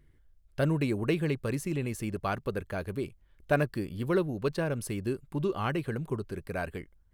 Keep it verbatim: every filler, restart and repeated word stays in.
தன்னுடைய உடைகளைப் பரிசீலனை செய்து பார்ப்பதற்காகவே தனக்கு இவ்வளவு உபசாரம் செய்து புது ஆடைகளும் கொடுத்திருக்கிறார்கள்.